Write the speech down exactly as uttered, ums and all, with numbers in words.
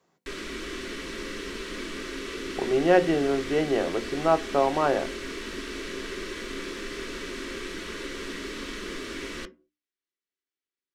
У меня день рождения восемнадцатого мая.